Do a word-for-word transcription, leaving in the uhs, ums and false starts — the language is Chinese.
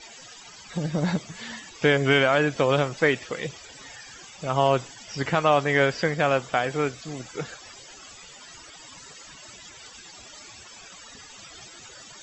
对对对，而且走得很废腿，然后只看到那个剩下的白色的柱子。